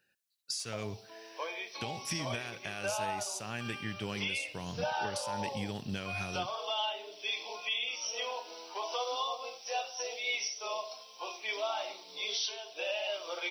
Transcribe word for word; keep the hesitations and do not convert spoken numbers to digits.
So don't view that as a sign that you're doing this wrong or a sign that you don't know how to.